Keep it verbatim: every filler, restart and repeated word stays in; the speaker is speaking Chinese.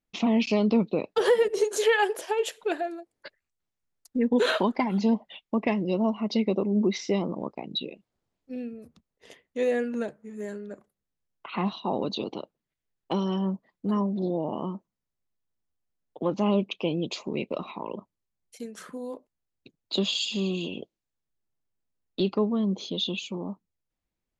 翻身，对不对？你居然猜出来了！因为我我感觉我感觉到他这个的路线了，我感觉嗯，有点冷，有点冷。还好，我觉得，嗯、那我我再给你出一个好了，请出。就是一个问题是说，